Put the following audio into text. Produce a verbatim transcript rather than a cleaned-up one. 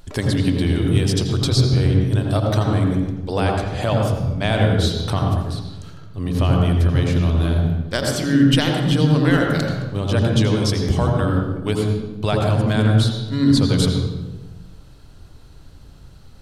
Things we can do is to participate in an upcoming Black Health Matters conference. Let me find the information on that. That's through Jack and Jill America. Well, Jack and Jill is a partner with Black Health Matters, mm. so there's some